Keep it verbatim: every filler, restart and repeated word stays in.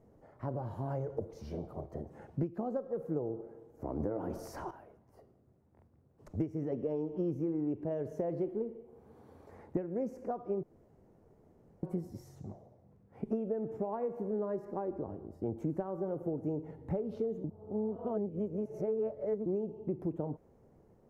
have a higher oxygen content because of the flow from the right side. This is again easily repaired surgically. The risk of infectious is small. Even prior to the NICE guidelines in two thousand fourteen, patients need to be put on